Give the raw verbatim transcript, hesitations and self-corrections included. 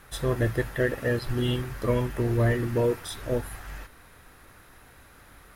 Also depicted as being prone to wild bouts of